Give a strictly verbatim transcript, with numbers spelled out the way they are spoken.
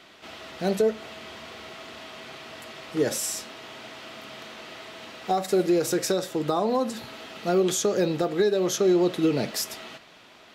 Enter. Yes. After the successful download, I will show and upgrade, I will show you what to do next.